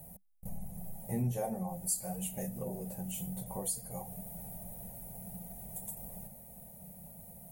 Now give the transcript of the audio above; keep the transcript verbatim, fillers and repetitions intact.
In general, the Spanish paid little attention to Corsica.